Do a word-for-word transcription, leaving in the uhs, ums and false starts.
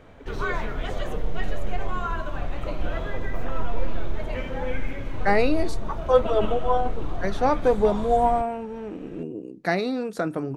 Cái shop tôi vừa mua cái shop tôi vừa mua cái sản phẩm